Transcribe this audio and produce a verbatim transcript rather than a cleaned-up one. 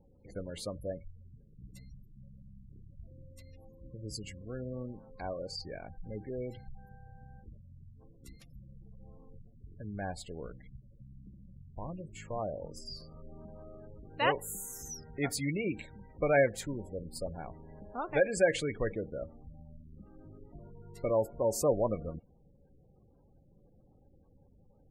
them or something. Visage Rune, Alice, yeah, no good. And Masterwork. Bond of Trials. That's... Well, it's unique, but I have two of them somehow. Okay. That is actually quite good, though. But I'll, I'll sell one of them.